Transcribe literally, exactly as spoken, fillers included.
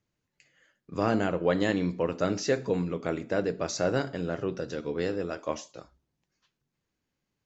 Va anar guanyant importància com localitat de passada en la ruta jacobea de la costa.